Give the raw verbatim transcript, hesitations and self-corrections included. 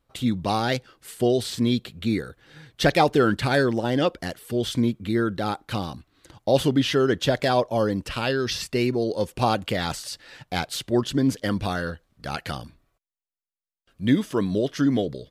to you by Full Sneak Gear. Check out their entire lineup at full sneak gear dot com. Also be sure to check out our entire stable of podcasts at sportsmans empire dot com. New from Moultrie Mobile.